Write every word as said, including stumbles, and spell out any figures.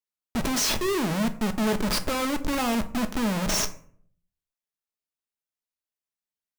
It is here that the historic life begins.